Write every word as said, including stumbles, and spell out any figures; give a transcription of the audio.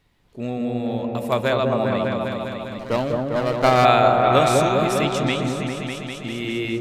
com a Favela Money. Então, ela tá, lançou recentemente